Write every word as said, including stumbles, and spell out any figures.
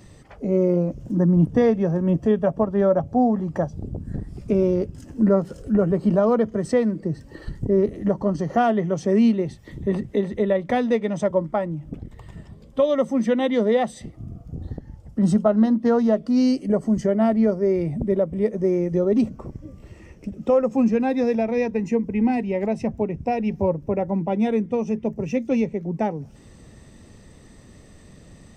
eh, de ministerios, del Ministerio de Transporte y Obras Públicas, eh, los, los legisladores presentes, eh, los concejales, los ediles, el, el, el alcalde que nos acompaña, todos los funcionarios de ACE, principalmente hoy aquí los funcionarios de, de, la, de, de Obelisco, todos los funcionarios de la red de atención primaria, gracias por estar y por, por acompañar en todos estos proyectos y ejecutarlos.